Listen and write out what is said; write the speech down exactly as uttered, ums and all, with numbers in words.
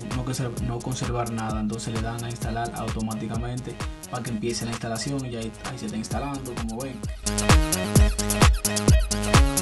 no, no conservar nada. Entonces le dan a instalar automáticamente para que empiece la instalación y ya ahí, ahí se está instalando, como ven.